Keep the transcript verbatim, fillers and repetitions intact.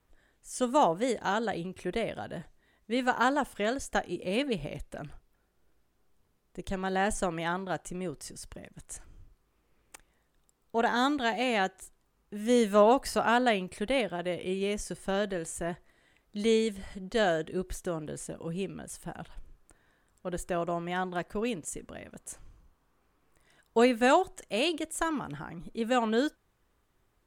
så var vi alla inkluderade. Vi var alla frälsta i evigheten. Det kan man läsa om i andra Timoteusbrevet. Och det andra är att vi var också alla inkluderade i Jesu födelse, liv, död, uppståndelse och himmelsfärd. Och det står då om i andra Korintierbrevet. Och i vårt eget sammanhang, i vår nu,